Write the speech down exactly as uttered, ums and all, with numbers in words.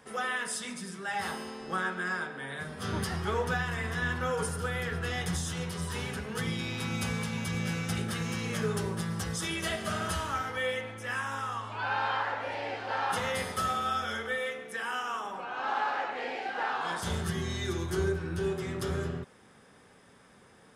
Why she just laugh? Why not, man? Nobody I know swears that shit is even real. She's a Barbie doll. Barbie doll. Yeah, Barbie doll. Barbie doll. Well, she's real good looking, but